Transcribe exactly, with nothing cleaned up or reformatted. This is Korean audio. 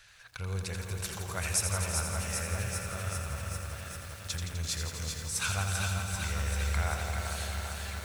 그리고 이제 그때 들국가 해설하는 전인근 씨가 부른 사랑하는 후예가